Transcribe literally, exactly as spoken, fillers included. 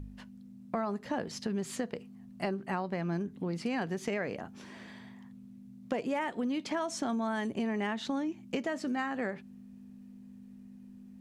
or on the coast of Mississippi and Alabama and Louisiana, this area. But yet, when you tell someone internationally, it doesn't matter